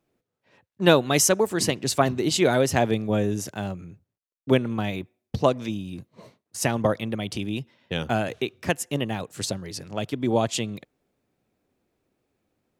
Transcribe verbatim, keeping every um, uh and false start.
No, my subwoofer sang just fine. The issue I was having was um, when my plug the soundbar into my T V, yeah. uh, it cuts in and out for some reason. Like you'll be watching